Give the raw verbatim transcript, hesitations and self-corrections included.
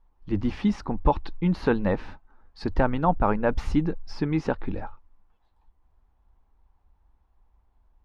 L'édifice comporte une seule nef, se terminant par une abside semi-circulaire.